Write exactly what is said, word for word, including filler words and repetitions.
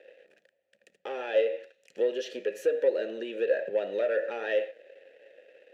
I. We'll just keep it simple and leave it at one letter I.